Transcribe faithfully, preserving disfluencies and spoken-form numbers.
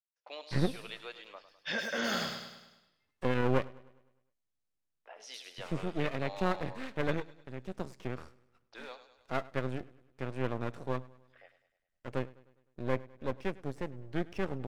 Compte mmh. sur les doigts d'une main. Euh, ouais. Vas-y, je vais dire... Euh, ouais, elle, a quinze, elle, a, elle a quatorze cœurs. Deux, hein. Ah, perdu. Perdu, elle en a trois. Attends. La, la pieuvre possède deux cœurs